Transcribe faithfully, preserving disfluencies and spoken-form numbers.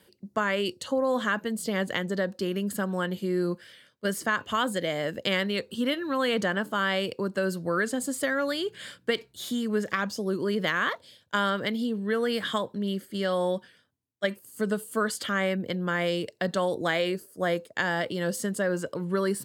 by total happenstance ended up dating someone who was fat positive, and he didn't really identify with those words necessarily, but he was absolutely that. Um, and he really helped me feel like for the first time in my adult life, like, uh, you know, since I was really